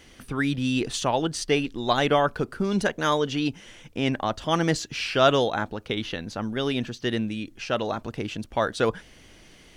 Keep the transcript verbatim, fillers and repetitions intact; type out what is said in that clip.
three D solid-state LiDAR cocoon technology in autonomous shuttle applications. I'm really interested in the shuttle applications part. So